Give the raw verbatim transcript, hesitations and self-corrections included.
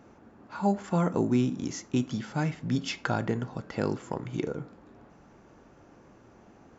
How Far away IS eighty five Beach Garden Hotel from here?